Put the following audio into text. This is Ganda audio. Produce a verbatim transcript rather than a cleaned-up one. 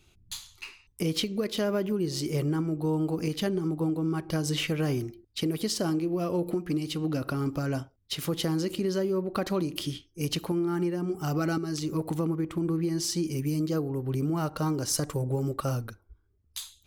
Ekiggwa ky'abajulizi e Namugongo ekya Namugongo Martyrs Shrine kino kisangibwa okumpi n'ekibuga Kampala. Kifo kya nzikiriza y'Obukatoliki ekikuŋŋaaniramu abalamazi okuva mu bitundu by'ensi eby'enjawulo buli mwaka nga ssatu ogw'omukaaga.